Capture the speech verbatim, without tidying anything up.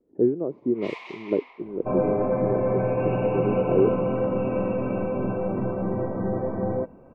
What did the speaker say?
Have you not seen like in like in like you know,